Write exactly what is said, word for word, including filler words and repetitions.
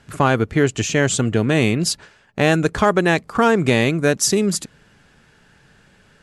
five appears to share some domains, and the Carbonac crime gang that seems to